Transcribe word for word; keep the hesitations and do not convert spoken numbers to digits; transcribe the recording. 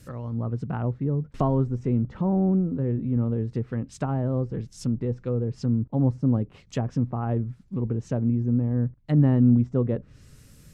Earl and Love is a Battlefield. Follows the same tone. There's, you know, there's different styles. There's some disco. There's some almost some like Jackson five, a little bit of seventies in there. And then we still get